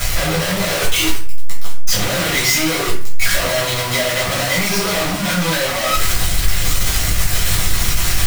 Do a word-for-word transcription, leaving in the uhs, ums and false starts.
sebenarnya sebenarnya prediksi kalau yang menjalankan pertanyaan itu kan mulai